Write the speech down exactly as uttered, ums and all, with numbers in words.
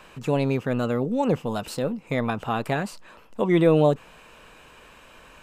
joining me for another wonderful episode here in my podcast. Hope you're doing well.